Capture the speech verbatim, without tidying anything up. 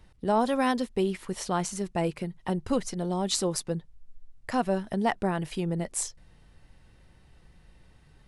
Lard a round of beef with slices of bacon and put in a large saucepan. Cover and let brown a few minutes.